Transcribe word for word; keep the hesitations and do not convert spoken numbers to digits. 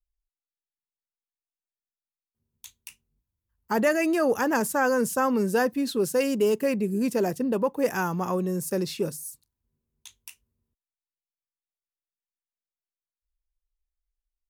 A daren yau ana sa ran samun zafi sosai da ya kai digiri talatin da bakwai a ma'aunin Celsius.